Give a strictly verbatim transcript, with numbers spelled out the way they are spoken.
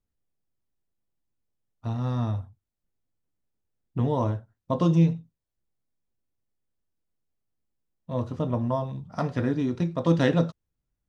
À, đúng rồi. Và tôi nghĩ ờ, cái phần lòng non ăn cái đấy thì thích, và tôi thấy là